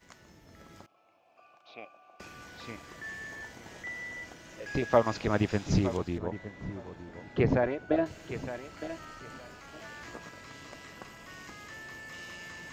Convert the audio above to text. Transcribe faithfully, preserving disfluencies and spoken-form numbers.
Sì, sì. Eh sì, fa uno schema difensivo, tipo. Difensivo, tipo. Che sarebbe? Che sarebbe?